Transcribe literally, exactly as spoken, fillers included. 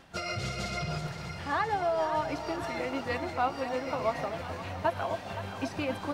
Hallo, ich bin's wieder, die Jennifer von Jennifer Rostock. Pass auf, ich gehe jetzt kurz